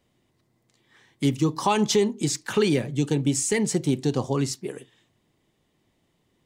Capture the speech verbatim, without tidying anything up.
If your conscience is clear, you can be sensitive to the Holy Spirit.